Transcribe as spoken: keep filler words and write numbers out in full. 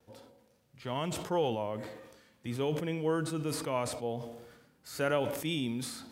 John's prologue, these opening words of this gospel, set out themes